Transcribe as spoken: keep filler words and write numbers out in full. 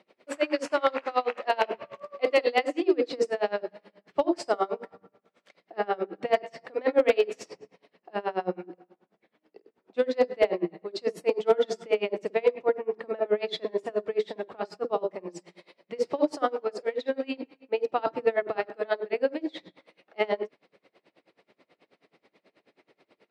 We'll sing a song called um, Ederlezi, which is a folk song um, that commemorates um, Gjurgevden, which is Saint George's Day, and it's a very important commemoration and celebration across the Balkans. This folk song was originally made popular by Goran Bregović, and